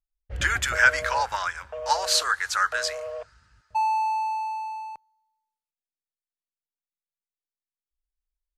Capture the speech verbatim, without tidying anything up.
Due to heavy call volume, all circuits are busy.